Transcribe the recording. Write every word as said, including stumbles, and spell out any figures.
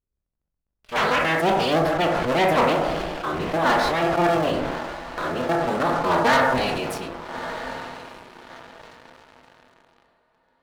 খেলাটা যে এইভাবে ঘুরে যাবে আমি তো আশাই করিনি। আমি তো পুরো অবাক হয়ে গেছি।